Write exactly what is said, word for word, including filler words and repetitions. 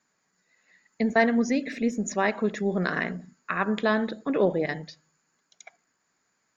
In seine Musik fließen zwei Kulturen ein: Abendland und Orient.